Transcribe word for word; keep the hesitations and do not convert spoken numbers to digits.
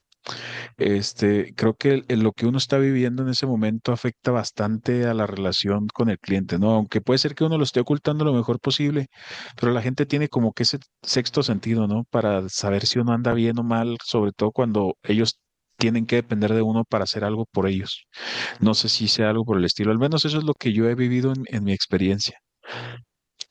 Este, creo que el- el- lo que uno está viviendo en ese momento afecta bastante a la relación con el cliente, ¿no? Aunque puede ser que uno lo esté ocultando lo mejor posible, pero la gente tiene como que ese sexto sentido, ¿no? Para saber si uno anda bien o mal, sobre todo cuando ellos tienen que depender de uno para hacer algo por ellos. No sé si sea algo por el estilo, al menos eso es lo que yo he vivido en en mi experiencia.